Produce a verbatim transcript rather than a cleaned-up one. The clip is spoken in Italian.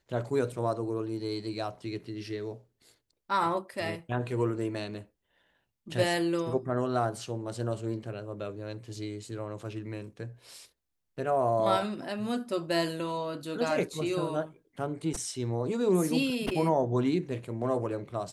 tra cui ho trovato quello lì dei, dei gatti che ti dicevo, Ah, ok. e anche quello dei meme. Cioè, si si Bello. comprano là, insomma, se no su internet, vabbè, ovviamente si, si trovano facilmente. Però, Ma è è molto bello lo sai che giocarci. costano ta- Io tantissimo? Io avevo di comprare un sì. Monopoli, perché un Monopoli è un classico.